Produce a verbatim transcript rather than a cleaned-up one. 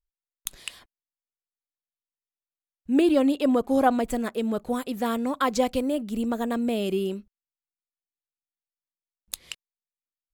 Milioni imwe kuhura maita na imwe kwa ithano, anja yake ni ngiri magana meri.